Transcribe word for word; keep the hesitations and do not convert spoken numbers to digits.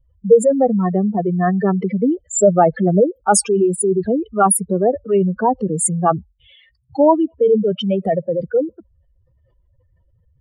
December மாதம் பதினான்காம் தேதி செவ்வாய்க்கிழமை ஆஸ்திரேலிய செய்திகள் வாசிப்பவர் ரேணுகா துரைசிங்கம். கோவிட் பெருந்தொற்றினை தடுப்பதற்கும்